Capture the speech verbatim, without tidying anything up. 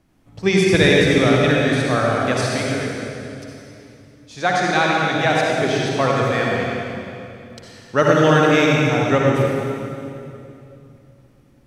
Pleased today to uh, introduce our uh, guest speaker. She's actually not even a guest because she's part of the family. Reverend Lauren Ng uh, grew up with